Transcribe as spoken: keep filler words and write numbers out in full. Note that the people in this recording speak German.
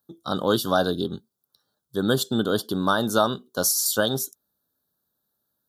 an euch weitergeben. Wir möchten mit euch gemeinsam das Strengths